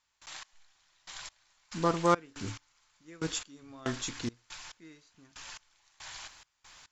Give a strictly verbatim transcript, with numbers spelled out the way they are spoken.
барбарики девочки и мальчики песня